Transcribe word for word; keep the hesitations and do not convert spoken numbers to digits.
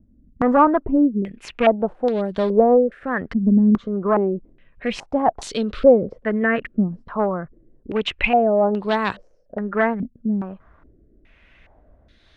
And on the pavement spread before the low front of the mansion grey, her steps imprint the night frost hoar, which pale on grass and granite lay.